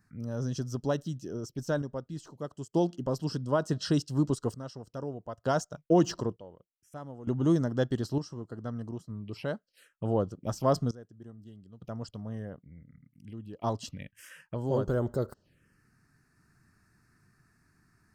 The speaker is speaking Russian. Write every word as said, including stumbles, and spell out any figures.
значит, заплатить специальную подписочку «Кактус Толк» и послушать двадцать шесть выпусков нашего второго подкаста. Очень крутого. Сам его люблю, иногда переслушиваю, когда мне грустно на душе. Вот. А с вас мы за это берем деньги. Ну, потому что мы люди алчные. Вот. Он прям как...